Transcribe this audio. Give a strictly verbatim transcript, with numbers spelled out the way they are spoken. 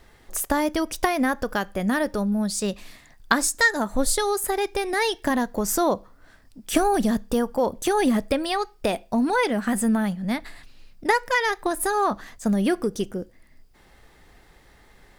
伝えておきたいなとかってなると思うし、明日が保証されてないからこそ今日やっておこう、今日やってみようって思えるはずなんよね。だからこそそのよく聞く